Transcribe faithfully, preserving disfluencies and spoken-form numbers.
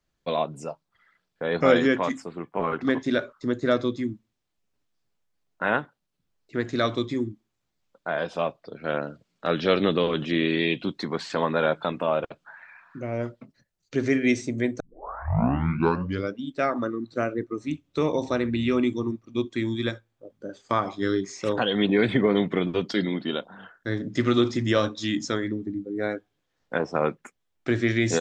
Lazza. Cioè, io Poi farei il ti metti, pazzo sul ti palco. metti la- ti metti l'autotune, Eh? ti metti l'autotune. Eh, esatto, cioè, al giorno d'oggi tutti possiamo andare a cantare. Dai. Preferiresti inventare la vita ma non trarre profitto o fare milioni con un prodotto inutile? Vabbè, è facile questo. Fare milioni con un prodotto inutile. Eh, I prodotti di oggi sono inutili praticamente. Esatto. Preferiresti